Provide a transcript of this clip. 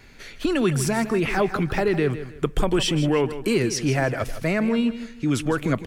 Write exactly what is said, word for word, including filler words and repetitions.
He knew exactly how competitive the publishing world is. He had a family. He was working a